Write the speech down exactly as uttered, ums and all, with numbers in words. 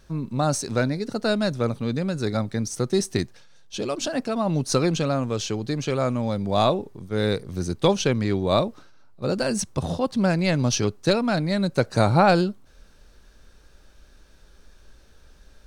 ואני אגיד לך את האמת, ואנחנו יודעים את זה גם כן סטטיסטית, שלא משנה כמה המוצרים שלנו והשירותים שלנו הם וואו, ו- וזה טוב שהם יהיו וואו, אבל עדיין זה פחות מעניין, מה שיותר מעניין את הקהל,